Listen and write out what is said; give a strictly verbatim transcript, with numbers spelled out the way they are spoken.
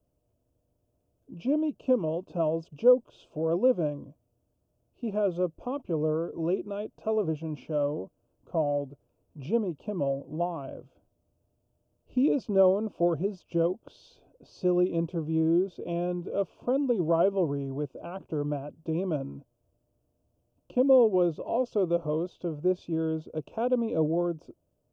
Jimmy Kimmel tells jokes for a living. He has a popular late-night television show called Jimmy Kimmel Live. He is known for his jokes, silly interviews, and a friendly rivalry with actor Matt Damon. Kimmel was also the host of this year's Academy Awards